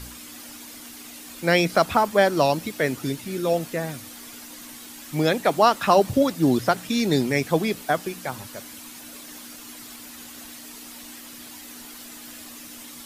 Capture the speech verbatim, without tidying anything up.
ในสภาพแวดล้อมที่เป็นพื้นที่โล่งแจ้งเหมือนกับว่าเขาพูดอยู่สักที่หนึ่งในทวีปแอฟริกาครับ